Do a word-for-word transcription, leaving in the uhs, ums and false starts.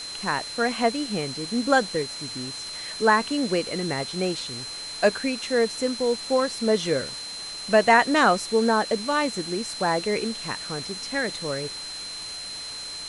cat for a heavy-handed and bloodthirsty beast, lacking wit and imagination, a creature of simple force majeure. But that mouse will not advisedly swagger in cat-haunted territory.